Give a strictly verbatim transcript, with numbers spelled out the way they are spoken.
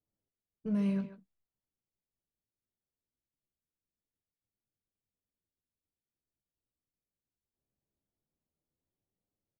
没有。